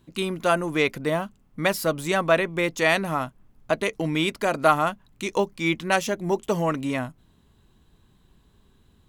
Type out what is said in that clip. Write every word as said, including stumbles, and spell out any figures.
ਕੀਮਤਾਂ ਨੂੰ ਵੇਖਦਿਆਂ, ਮੈਂ ਸਬਜ਼ੀਆਂ ਬਾਰੇ ਬੇਚੈਨ ਹਾਂ ਅਤੇ ਉਮੀਦ ਕਰਦਾ ਹਾਂ ਕਿ ਉਹ ਕੀਟਨਾਸ਼ਕ ਮੁਕਤ ਹੋਣਗੀਆਂ।